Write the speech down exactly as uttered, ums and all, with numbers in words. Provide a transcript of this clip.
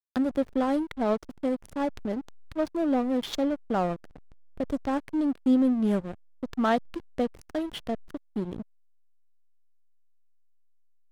Under the flying clouds of her excitement it was no longer a shallow flower bed, but a darkening gleaming mirror, that might give back strange depths of feeling.